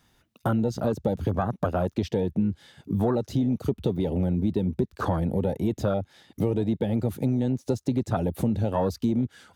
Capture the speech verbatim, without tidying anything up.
Anders als bei privat bereitgestellten, volatilen Kryptowährungen wie dem Bitcoin oder Ether würde die Bank of England das digitale Pfund herausgeben